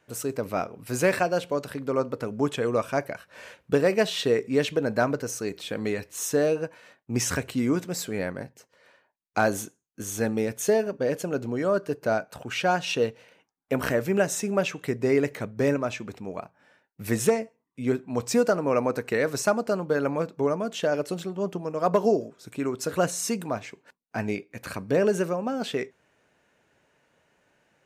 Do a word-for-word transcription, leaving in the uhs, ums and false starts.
תסריט עבר, וזה אחד ההשפעות הכי גדולות בתרבות שהיו לו אחר כך. ברגע שיש בן אדם בתסריט שמייצר משחקיות מסוימת, אז זה מייצר בעצם לדמויות את התחושה שהם חייבים להשיג משהו כדי לקבל משהו בתמורה. וזה מוציא אותנו מעולמות הכאב, ושם אותנו בעולמות, בעולמות שהרצון של הדמות הוא נורא ברור. זה כאילו, צריך להשיג משהו. אני אתחבר לזה ואומר ש...